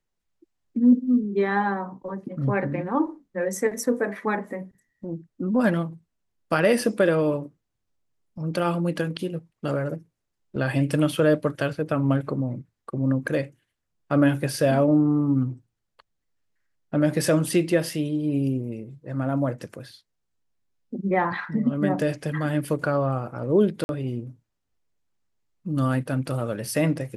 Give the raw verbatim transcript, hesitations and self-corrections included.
Mm, ya, oh, qué fuerte, Ujú. ¿no? Debe ser súper fuerte. Bueno, parece, pero un trabajo muy tranquilo, la verdad. La gente no suele portarse tan mal como, como uno cree, a menos que sea un, a menos que sea un sitio así de mala muerte, pues. Ya, ya. Normalmente este es más enfocado a adultos y no hay tantos adolescentes